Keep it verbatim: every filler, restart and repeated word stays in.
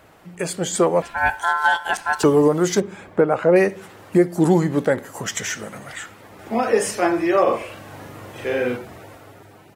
اسمش صحبت صدا گنده بشه. بالاخره یک گروهی بودن که کشته شدن همشون. ما اسفندیار که